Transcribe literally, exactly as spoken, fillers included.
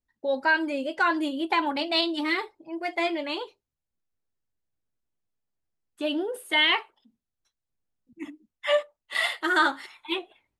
Của con gì, cái con gì guitar màu đen đen vậy hả? Em quên tên rồi nè. Chính xác. À, em,